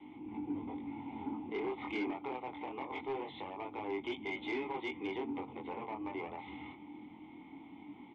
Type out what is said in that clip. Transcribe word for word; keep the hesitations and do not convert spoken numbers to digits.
指宿枕崎線の普通列車山川行きじゅうごじにじゅっぷんゼロばん乗り場です。